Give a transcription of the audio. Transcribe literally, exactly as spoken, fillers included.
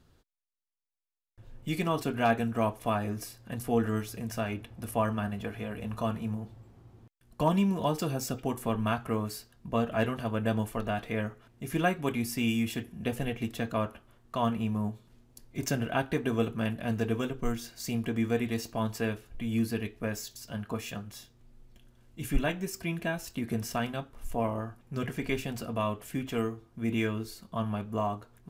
You can also drag and drop files and folders inside the file manager here in Conemu. Conemu also has support for macros, but I don't have a demo for that here. If you like what you see, you should definitely check out Conemu. It's under active development and the developers seem to be very responsive to user requests and questions. If you like this screencast, you can sign up for notifications about future videos on my blog.